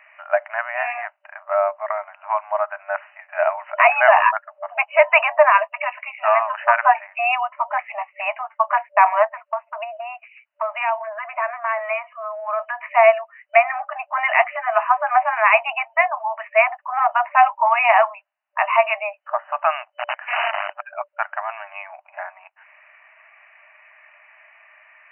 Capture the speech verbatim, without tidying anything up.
الاجنبي يعني بتبقى عباره عن اللي هو المرض النفسي ده او ايوه بتشد جدا على فكره فكره ان انت تفكر فيه وتفكر في نفسيته وتفكر في التعاملات الخاصه بيه دي فظيعه وازاي بيتعامل مع الناس وردات فعله لان ممكن يكون الاكشن اللي حصل مثلا عادي جدا وبس هي بتكون ردات فعله قويه قوي على الحاجه دي خاصه اكتر كمان من ايه يعني